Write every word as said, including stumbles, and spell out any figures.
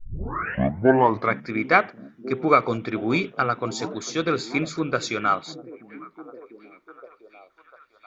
O altra activitat que puga contribuir a la consecució dels fins fundacionals.